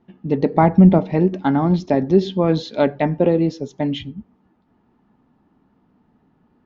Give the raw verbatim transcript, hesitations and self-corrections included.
The Department of Health announced that this was a temporary suspension.